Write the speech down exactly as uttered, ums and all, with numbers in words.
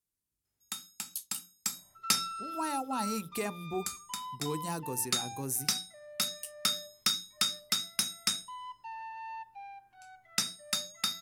Nwa ya nwaanyị nke mbụ bụ onye a gọziri agọzi.